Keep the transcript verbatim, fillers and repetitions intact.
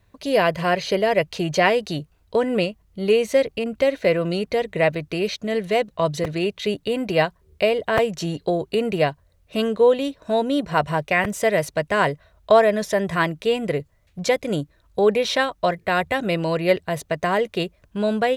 की आधारशिला रखी जाएगी, उनमें laser interferometer gravitational wave observatory India L I ji O India, Hingoli Homi Bhabha cancer अस्पताल और अनुसंधान केंद्र, जतनी, ओडिशा और टाटा मेमोरियल अस्पताल के मुंबई